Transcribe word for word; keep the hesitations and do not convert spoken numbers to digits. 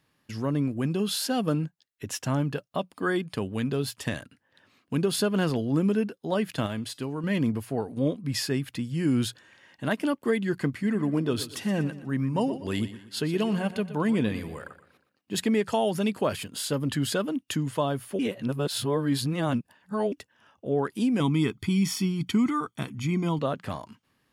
running Windows seven, it's time to upgrade to Windows ten. Windows seven has a limited lifetime still remaining before it won't be safe to use, and I can upgrade your computer to Windows ten remotely so you don't have to bring it anywhere. Just give me a call with any questions, seven two seven, two five four, or email me at p c tutor at gmail dot com.